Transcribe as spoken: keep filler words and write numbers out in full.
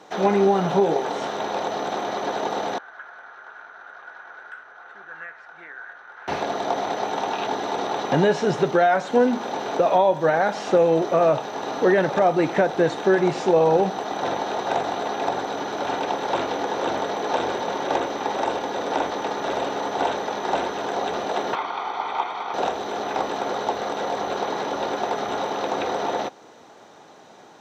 twenty-one holes to the next gear. And this is the brass one, the all brass, so uh, we're going to probably cut this pretty slow.